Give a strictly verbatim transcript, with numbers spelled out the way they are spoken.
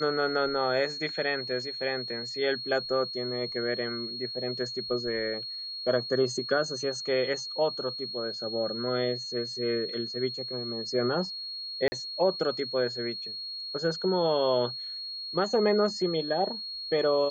No, no, no, no, es diferente, es diferente. En sí el plato tiene que ver en diferentes tipos de características, así es que es otro tipo de sabor, no es ese, el ceviche que me mencionas, es otro tipo de ceviche. O sea, es como más o menos similar, pero